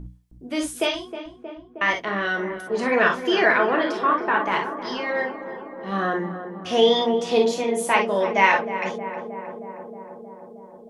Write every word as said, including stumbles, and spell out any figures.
The same that, um, you're talking about fear, I wanna talk about that fear, um, pain, tension cycle that I